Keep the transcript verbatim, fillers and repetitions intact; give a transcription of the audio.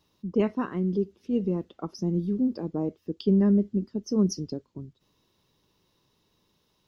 Der Verein legt viel Wert auf seine Jugendarbeit für Kinder mit Migrationshintergrund.